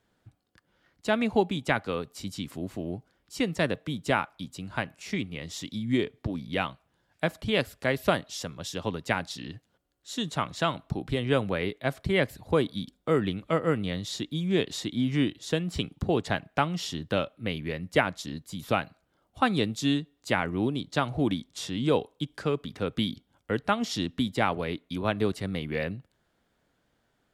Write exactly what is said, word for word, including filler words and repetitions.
加密货币价格起起伏伏，现在的币价已经和去年十一月不一样。F T X 该算什么时候的价值？市场上普遍认为 F T X 会以二零二二年十一月十一日申请破产当时的美元价值计算。换言之，假如你账户里持有一颗比特币，而当时币价为一万六千美元，